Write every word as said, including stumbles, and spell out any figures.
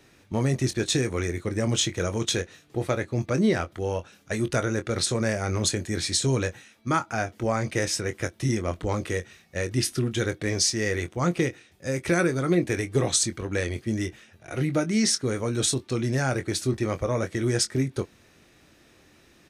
Momenti spiacevoli, ricordiamoci che la voce può fare compagnia, può aiutare le persone a non sentirsi sole, ma eh, può anche essere cattiva, può anche eh, distruggere pensieri, può anche eh, creare veramente dei grossi problemi. Quindi ribadisco e voglio sottolineare quest'ultima parola che lui ha scritto: